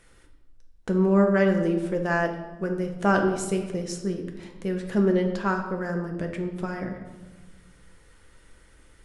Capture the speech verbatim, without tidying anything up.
The more readily for that, when they thought me safely asleep, they would come in and talk around my bedroom fire.